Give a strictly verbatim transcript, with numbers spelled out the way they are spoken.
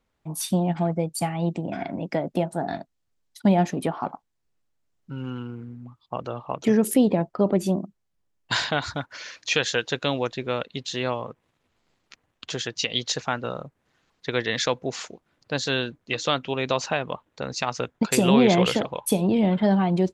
青，然后再加一点那个淀粉，葱姜水就好了，嗯，好的好的，就是费一点胳膊劲了。确实，这跟我这个一直要就是简易吃饭的这个人设不符，但是也算多了一道菜吧。等下次可以简易露一手人设，的时候，简易人设的话，你就